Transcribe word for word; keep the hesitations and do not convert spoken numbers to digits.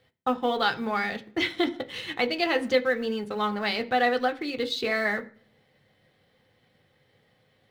A whole lot more. I think it has different meanings along the way, but I would love for you to share